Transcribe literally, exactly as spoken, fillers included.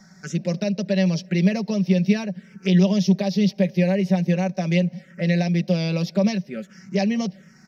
Y por tanto tenemos primero concienciar y luego en su caso inspeccionar y sancionar también en el ámbito de los comercios. Y al mismo